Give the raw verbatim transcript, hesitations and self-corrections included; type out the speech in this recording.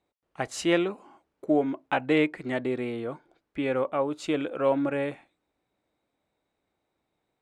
Achiel kuom adek nyadiriyo, piero auchiel romre